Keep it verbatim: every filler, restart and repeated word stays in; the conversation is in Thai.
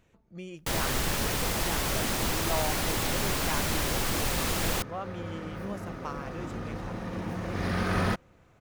มีอีกอย่างอย่างแบบลองเป็นการว่ามีนวดสปาด้วยใช่ไหมครับ